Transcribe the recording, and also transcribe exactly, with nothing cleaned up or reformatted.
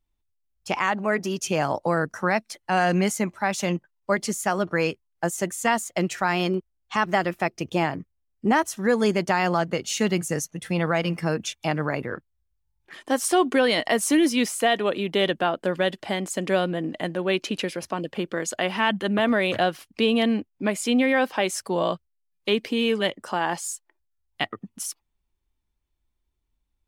to add more detail or correct a misimpression or to celebrate a success and try and have that effect again. And that's really the dialogue that should exist between a writing coach and a writer. That's so brilliant. As soon as you said what you did about the red pen syndrome and, and the way teachers respond to papers, I had the memory of being in my senior year of high school, A P Lit class,